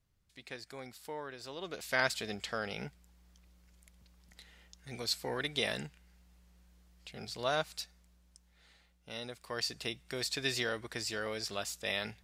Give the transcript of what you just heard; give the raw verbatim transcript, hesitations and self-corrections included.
because going forward is a little bit faster than turning. And goes forward again, turns left, and of course it take, goes to the zero because zero is less than